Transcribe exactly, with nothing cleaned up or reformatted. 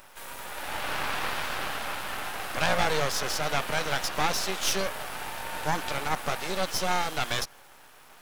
Prevario se sada Predrag Spasić, kontra napad Iraca na mesto